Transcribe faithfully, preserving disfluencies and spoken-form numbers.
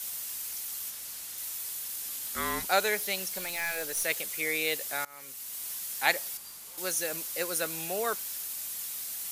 Um, other things coming out of the second period, um, I it was a it was a more